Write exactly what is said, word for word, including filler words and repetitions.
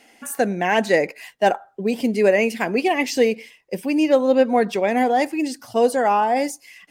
That's the magic that we can do at any time. We can actually, if we need a little bit more joy in our life, we can just close our eyes